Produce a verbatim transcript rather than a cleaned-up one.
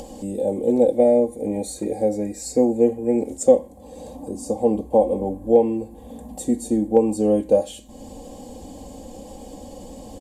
the um, inlet valve, and you'll see it has a silver ring at the top. It's a Honda part number one two two one zero dash